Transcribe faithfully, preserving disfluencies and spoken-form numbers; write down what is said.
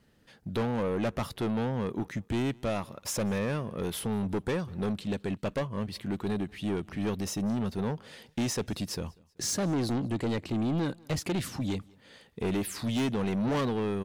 dans euh, l'appartement euh, occupé par sa mère, euh, son beau-père, un homme qu'il appelle papa, hein, puisqu'il le connaît depuis euh, plusieurs décennies maintenant, et sa petite sœur. Sa maison de Gagnac-les-Mines, est-ce qu'elle est fouillée ? Elle est fouillée dans les moindres